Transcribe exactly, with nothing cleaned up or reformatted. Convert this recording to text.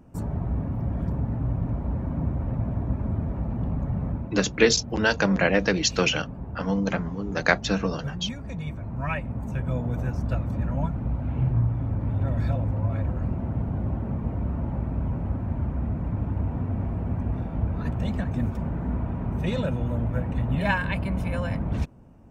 Després una cambrereta vistosa, amb un gran munt de capses rodones. I think I can feel it a little bit, can you? Yeah, I can feel it.